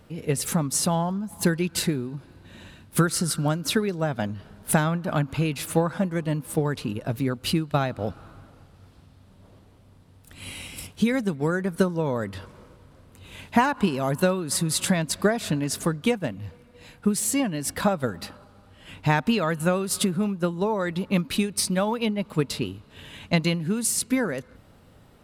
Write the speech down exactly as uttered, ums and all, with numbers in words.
is from Psalm thirty-two, verses one through eleven, found on page four hundred forty of your Pew Bible. Hear the word of the Lord. Happy are those whose transgression is forgiven, whose sin is covered. Happy are those to whom the Lord imputes no iniquity, and in whose spirit